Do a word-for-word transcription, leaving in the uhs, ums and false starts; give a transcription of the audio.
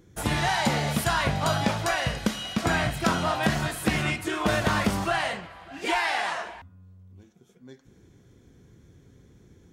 Make the, make the